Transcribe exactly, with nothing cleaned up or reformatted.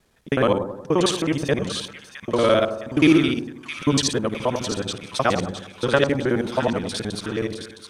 Put us new things were really boosting the confidence of science. So they've been doing economy since the eighties.